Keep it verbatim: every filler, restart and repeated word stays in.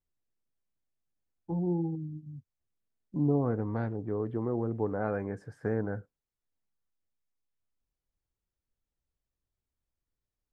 Mm, no, hermano, yo, yo me vuelvo nada en esa escena.